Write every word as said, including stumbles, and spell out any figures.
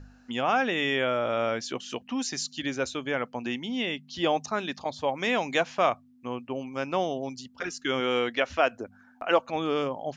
amiral et euh, sur, surtout c'est ce qui les a sauvés à la pandémie et qui est en train de les transformer en GAFA, dont maintenant on dit presque euh, GAFAD. Alors qu'en euh, en